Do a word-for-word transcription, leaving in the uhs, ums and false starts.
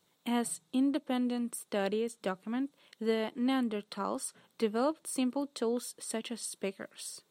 As independent studies document, the Neanderthals developed simple tools such as pickers.